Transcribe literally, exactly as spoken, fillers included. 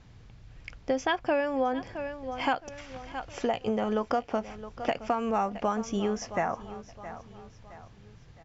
the south Korean won held flat in the local platform while bond yields fell